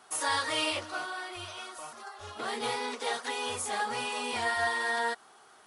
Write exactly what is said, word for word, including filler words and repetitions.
صغير ونلتقي سويا.